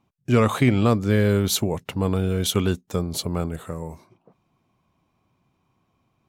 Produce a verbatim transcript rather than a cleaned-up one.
göra skillnad, det är svårt. Man är ju så liten som människa och